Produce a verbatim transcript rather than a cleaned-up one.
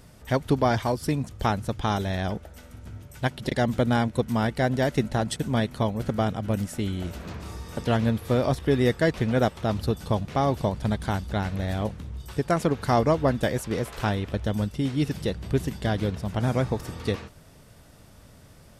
Help to Buy Housing ผ่านสภาแล้วนักกิจกรรมประนามกฎหมายการย้ายถิ่นฐานชุดใหม่ของรัฐบาลอัลบานีซีอัตราเงินเฟ้อออสเตรเลียใกล้ถึงระดับต่ำสุดของเป้าของธนาคารกลางแล้วติดตามสรุปข่าวรอบวันจาก เอส บี เอส ไทยประจำวันที่ยี่สิบเจ็ดพฤศจิกายนสองพันห้าร้อยหกสิบเจ็ด